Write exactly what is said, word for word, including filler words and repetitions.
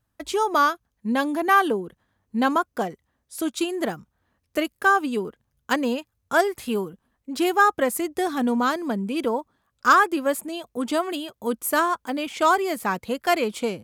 રાજ્યોમાં નંગનાલ્લુર, નમક્કલ, સુચિન્દ્રમ, ત્રિક્કાવિયૂર અને અલથિયૂર જેવા પ્રસિદ્ધ હનુમાન મંદિરો આ દિવસની ઉજવણી ઉત્સાહ અને શૌર્ય સાથે કરે છે.